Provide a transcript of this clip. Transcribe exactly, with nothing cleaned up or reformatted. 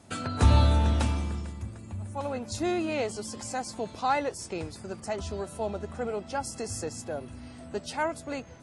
Following two years of successful pilot schemes for the potential reform of the criminal justice system, the charitably